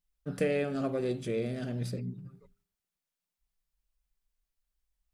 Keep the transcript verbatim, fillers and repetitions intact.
una roba del genere, mi sembra.